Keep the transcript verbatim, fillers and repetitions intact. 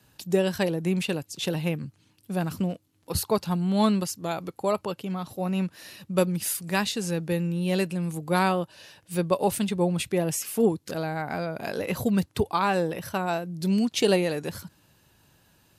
דרך הילדים של, שלהם. ואנחנו עוסקות המון בכל הפרקים האחרונים במפגש הזה בין ילד למבוגר, ובאופן שבו הוא משפיע על הספרות, על, ה, על, על איך הוא מתועל, איך הדמות של הילד, איך